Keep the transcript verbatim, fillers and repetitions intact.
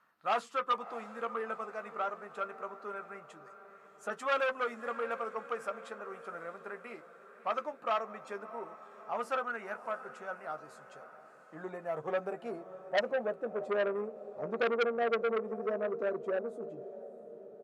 రాష్ట్ర ప్రభుత్వం ఇందిరమ్మ ఇళ్ల పథకాన్ని ప్రారంభించాలని ప్రభుత్వం నిర్ణయించింది. సచివాలయంలో ఇందిరమ్మ ఇళ్ల పథకంపై సమీక్ష నిర్వహించిన రేవంత్ రెడ్డి పథకం ప్రారంభించేందుకు అవసరమైన ఏర్పాట్లు చేయాలని ఆదేశించారు. ఇళ్లు లేని అర్హులందరికీ పథకం వర్తింప చేయాలని, అందుకు అనుగుణంగా వెంటనే విధి విధానాలు తయారు చేయాలని సూచించారు.